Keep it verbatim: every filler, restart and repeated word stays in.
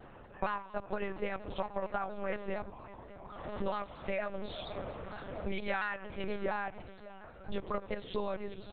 Faça, por exemplo, só para dar um exemplo, nós temos milhares e milhares de professores